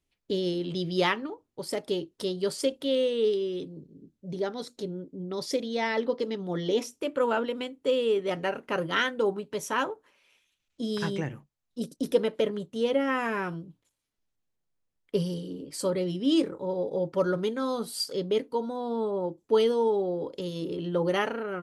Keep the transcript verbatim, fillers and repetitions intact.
eh, liviano, o sea, que, que yo sé que, digamos, que n- no sería algo que me moleste probablemente de andar cargando o muy pesado Ah, y, claro. y, y que me permitiera eh, sobrevivir o, o por lo menos eh, ver cómo puedo eh, lograr